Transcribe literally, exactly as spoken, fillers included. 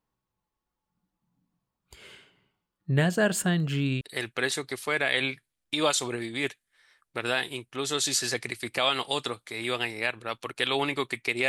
Nazar Sanji, el precio que fuera, él iba a sobrevivir, ¿verdad? Incluso si se sacrificaban los otros que iban a llegar, ¿verdad? Porque lo único que quería